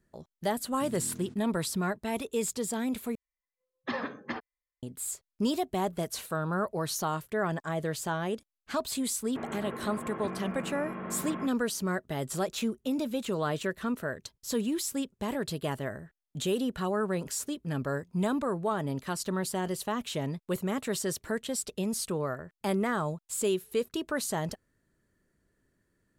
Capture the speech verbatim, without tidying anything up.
That's why the Sleep Number Smart Bed is designed for your needs. Need a bed that's firmer or softer on either side? Helps you sleep at a comfortable temperature? Sleep Number Smart Beds let you individualize your comfort, so you sleep better together. J D Power ranks Sleep Number number one in customer satisfaction with mattresses purchased in-store. And now, save fifty percent